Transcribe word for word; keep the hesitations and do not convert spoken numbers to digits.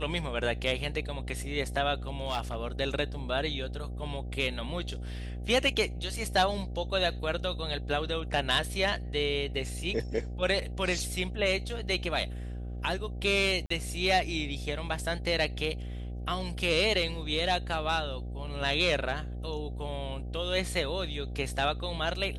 lo mismo, ¿verdad? Que hay gente como que sí estaba como a favor del retumbar y otros como que no mucho. Fíjate que yo sí estaba un poco de acuerdo con el plan de eutanasia de, de S I C por el, por el simple hecho de que, vaya, algo que decía y dijeron bastante era que aunque Eren hubiera acabado con la guerra o con todo ese odio que estaba con Marley,